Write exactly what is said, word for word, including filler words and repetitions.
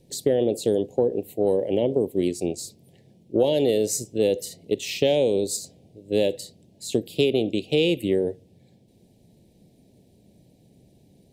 experiments are important for a number of reasons. One is that it shows that circadian behavior